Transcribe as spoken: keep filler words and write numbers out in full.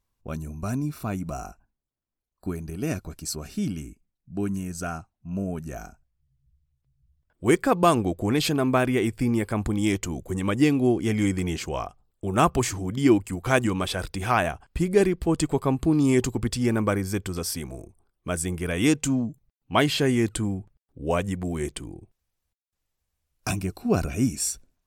wa Nyumbani Faiba. Kuendelea kwa Kiswahili, bonyeza moja. Weka bango kuonesha nambari ya idhini ya kampuni yetu kwenye majengo yaliyoidhinishwa. Unaposhuhudia ukiukaji wa masharti haya, piga ripoti kwa kampuni yetu kupitia nambari zetu za simu. Mazingira yetu, maisha yetu, wajibu wetu. Angekuwa rais,